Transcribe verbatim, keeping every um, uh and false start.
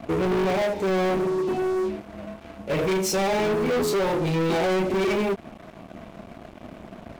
even after. Every time you told me I'd be